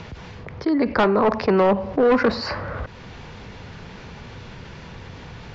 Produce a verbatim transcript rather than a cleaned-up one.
телеканал кино ужас